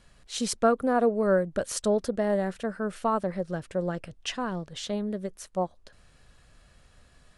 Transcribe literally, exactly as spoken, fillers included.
She spoke not a word, but stole to bed after her father had left her like a child ashamed of its fault.